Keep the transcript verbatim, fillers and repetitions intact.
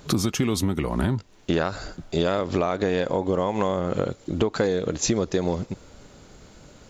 To je začelo z meglo, ne? Ja, ja, vlage je ogromno, dokaj, recimo temu,